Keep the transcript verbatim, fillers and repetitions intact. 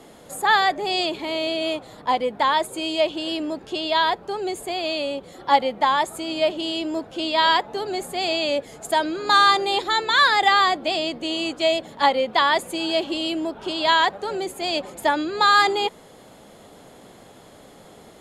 साधे हैं अरदास यही मुखिया तुमसे, अरदास यही मुखिया तुमसे, सम्मान हमारा दे दीजिए। अरदास यही मुखिया तुमसे, सम्मान